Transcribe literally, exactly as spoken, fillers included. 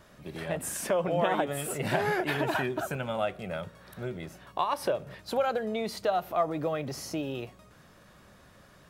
video. That's so or nuts. Even, yeah, even shoot cinema like, you know, movies. Awesome. So what other new stuff are we going to see